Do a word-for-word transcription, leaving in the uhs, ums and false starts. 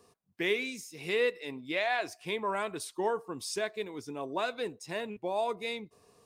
base hit, and Yaz came around to score from second. It was an eleven ten ball game.